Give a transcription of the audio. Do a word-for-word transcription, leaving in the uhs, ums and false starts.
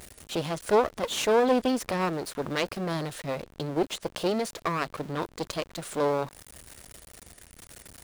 She had thought that surely these garments would make a man of her in which the keenest eye could not detect a flaw.